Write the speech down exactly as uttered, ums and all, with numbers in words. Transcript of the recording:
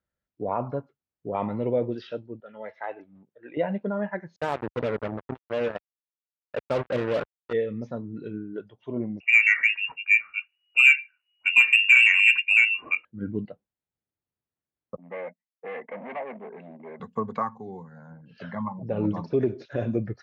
وعدّت وعملنا له بقى جزء الchat bot ده إن هو يساعد الم ال يعني كنا عاملين حاجة تساعده كده بدل ما كل شوية أي وقت مثلًا ال الدكتور الم من الbot ده. طب آآ كان إيه رأي ال الدكتور بتاعكم في الجامعة ده الدكتور ده الدكتور